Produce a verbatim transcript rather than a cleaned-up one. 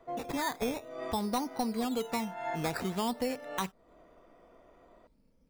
Quand et pendant combien de temps? La suivante est à